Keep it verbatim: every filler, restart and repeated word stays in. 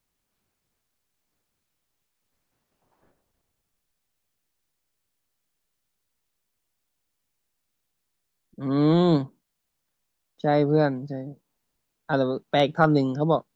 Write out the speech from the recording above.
อืมใช่เพื่อนใช่อ่ะแต่แปลอีกท่อนหนึ่งเขาบอก